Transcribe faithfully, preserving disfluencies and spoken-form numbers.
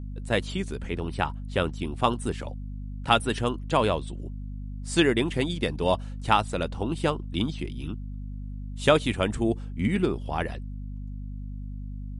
在妻子陪同下向警方自首。他自称赵耀祖，次日凌晨一点多掐死了同乡林雪莹。消息传出，舆论哗然。